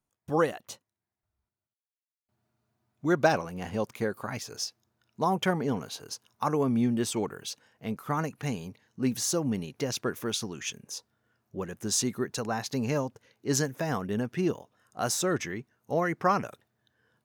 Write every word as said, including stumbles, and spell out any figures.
Brett. We're battling a healthcare crisis. Long-term illnesses, autoimmune disorders, and chronic pain leave so many desperate for solutions. What if the secret to lasting health isn't found in a pill, a surgery, or a product?